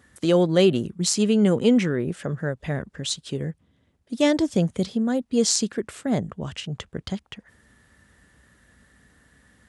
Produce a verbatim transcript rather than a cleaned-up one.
The old lady, receiving no injury from her apparent persecutor, began to think that he might be a secret friend watching to protect her.